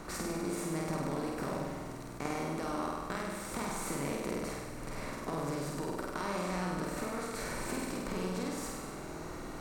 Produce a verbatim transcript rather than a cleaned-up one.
That is metabolical, and uh, I'm fascinated of this book. I have the first fifty pages